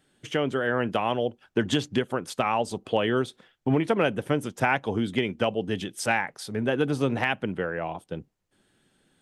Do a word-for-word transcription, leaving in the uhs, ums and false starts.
Jones or Aaron Donald. They're just different styles of players. But when you're talking about a defensive tackle who's getting double-digit sacks, I mean, that, that doesn't happen very often.